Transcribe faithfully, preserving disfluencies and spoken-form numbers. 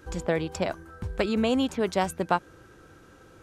to thirty-two, but you may need to adjust the buffer